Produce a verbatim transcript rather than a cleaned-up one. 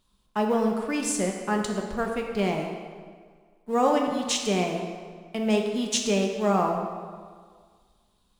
I will increase it unto the perfect day. Grow in each day, and make each day grow.